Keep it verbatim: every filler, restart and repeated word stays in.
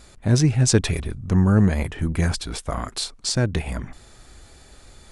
As he hesitated, the mermaid, who guessed his thoughts, said to him,